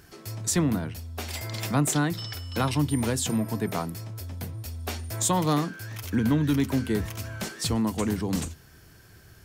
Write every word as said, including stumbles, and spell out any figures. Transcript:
C'est mon âge. vingt-cinq, l'argent qui me reste sur mon compte épargne. cent vingt, le nombre de mes conquêtes, si on en croit les journaux.